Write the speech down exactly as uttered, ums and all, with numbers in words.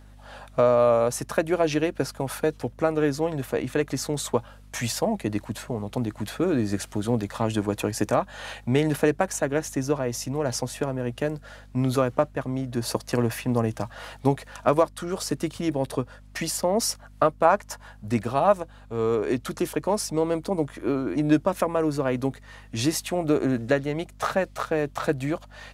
Euh, c'est très dur à gérer parce qu'en fait, pour plein de raisons, il, ne fa il fallait que les sons soient puissants, qu'il y ait des coups de feu, on entend des coups de feu, des explosions, des crashs de voitures, et cetera. Mais il ne fallait pas que ça agresse tes oreilles, sinon la censure américaine ne nous aurait pas permis de sortir le film dans l'état. Donc avoir toujours cet équilibre entre puissance, impact, des graves euh, et toutes les fréquences, mais en même temps donc, euh, et ne pas faire mal aux oreilles. Donc gestion de, de la dynamique très très très dure.